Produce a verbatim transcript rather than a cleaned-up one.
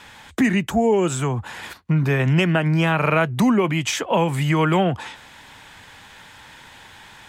spirituoso de Nemanja Radulović au violon.